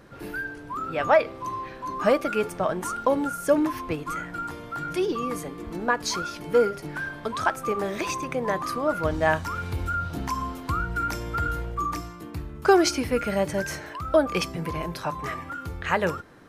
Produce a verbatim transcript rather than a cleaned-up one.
Jawohl! Heute geht's bei uns um Sumpfbeete. Die sind matschig, wild und trotzdem richtige Naturwunder. Gummistiefel gerettet und ich bin wieder im Trocknen. Hallo!